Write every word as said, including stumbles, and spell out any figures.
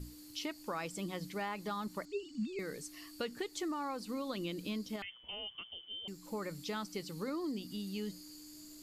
Chip pricing has dragged on for eight years, but could tomorrow's ruling in Intel's Court of Justice ruin the E U's